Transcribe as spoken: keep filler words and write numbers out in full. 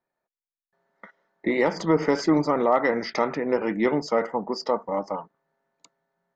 Die erste Befestigungsanlage entstand in der Regierungszeit von Gustav Wasa.